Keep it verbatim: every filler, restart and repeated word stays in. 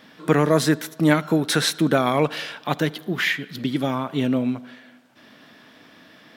prorazit nějakou cestu dál a teď už zbývá jenom